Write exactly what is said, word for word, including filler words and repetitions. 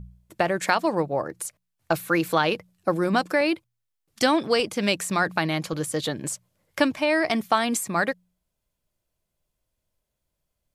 better travel rewards, a free flight, a room upgrade? Don't wait to make smart financial decisions. Compare and find smarter